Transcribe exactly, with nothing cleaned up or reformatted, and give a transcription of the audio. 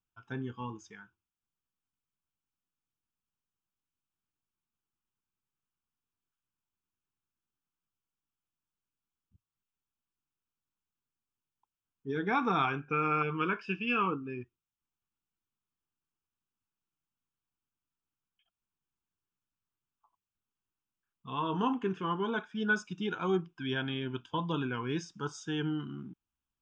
تانية خالص يعني. يا جدع انت مالكش فيها ولا ايه؟ اه ممكن، فما بقول لك في ناس كتير قوي بت يعني بتفضل العويس، بس